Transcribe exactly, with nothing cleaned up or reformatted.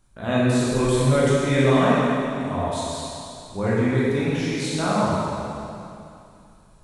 And supposing her to be alive, he asks, where do you think she is now?